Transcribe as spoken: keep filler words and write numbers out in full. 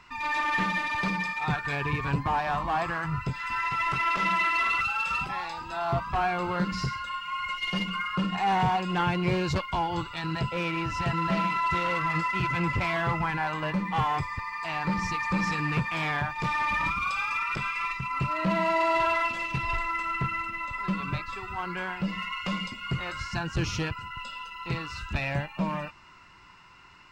I could even buy a lighter and uh, fireworks. At nine years old in the eighties, and they didn't even care when I lit off M sixties in the air. It makes you wonder if censorship is fair or